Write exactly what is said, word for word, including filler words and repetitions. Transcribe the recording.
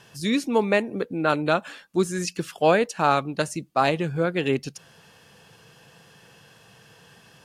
süßen Moment miteinander, wo sie sich gefreut haben, dass sie beide Hörgeräte